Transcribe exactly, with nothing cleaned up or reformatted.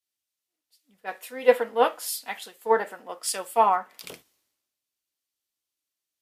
You've got three different looks, actually four different looks so far.